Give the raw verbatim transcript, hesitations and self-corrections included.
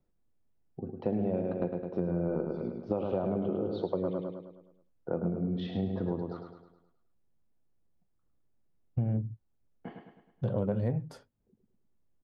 والتانية كانت آه، ظرف عمل صغير. طب مش هنت برضه. مم. لا، ولا الهند.